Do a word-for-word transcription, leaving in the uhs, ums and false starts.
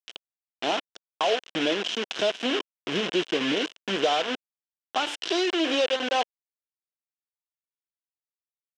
auf Menschen treffen, wie dich und mich, die sagen, was kriegen wir denn da?